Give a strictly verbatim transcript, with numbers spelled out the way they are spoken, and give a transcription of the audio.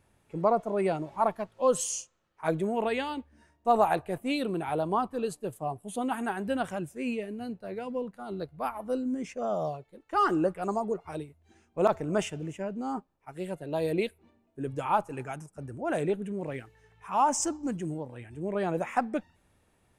مباراة الريان وحركة أس حق جمهور الريان تضع الكثير من علامات الاستفهام، خصوصا احنا عندنا خلفية ان انت قبل كان لك بعض المشاكل، كان لك انا ما اقول حاليا، ولكن المشهد اللي شاهدناه حقيقة لا يليق بالابداعات اللي قاعد تقدمها ولا يليق بجمهور الريان. حاسب من جمهور الريان، جمهور الريان اذا حبك